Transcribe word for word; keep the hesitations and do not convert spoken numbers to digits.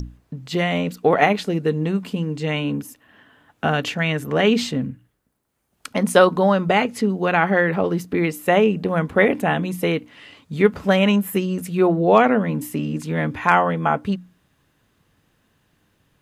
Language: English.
James, or actually the New King James uh, translation. And so going back to what I heard Holy Spirit say during prayer time, he said, you're planting seeds, you're watering seeds, you're empowering my people.